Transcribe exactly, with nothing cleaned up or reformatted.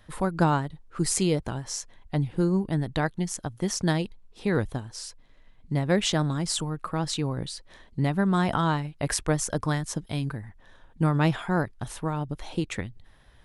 For God, who seeth us, and who in the darkness of this night heareth us, never shall my sword cross yours, never my eye express a glance of anger, nor my heart a throb of hatred.